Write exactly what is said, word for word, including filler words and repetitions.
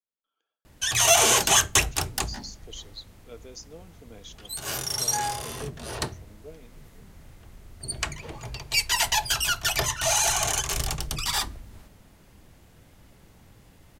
Suspicious, but there's no information of the from brain.